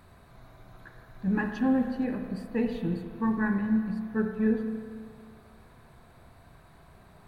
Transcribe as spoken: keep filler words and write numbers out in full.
The majority of the station's programming is produced